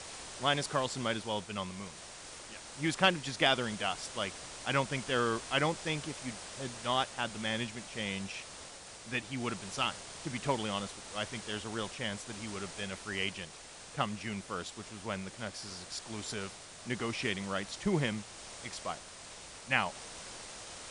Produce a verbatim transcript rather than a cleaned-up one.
Linus Carlson might as well have been on the moon. Yeah. He was kind of just gathering dust. Like, I don't think there. I don't think if you had not had the management change, that he would have been signed. To be totally honest with you, I think there's a real chance that he would have been a free agent come June first, which was when the Canucks' exclusive negotiating rights to him expired. Now,